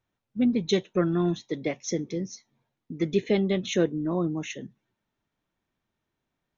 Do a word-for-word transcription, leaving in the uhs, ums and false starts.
When the judge pronounced the death sentence, the defendant showed no emotion.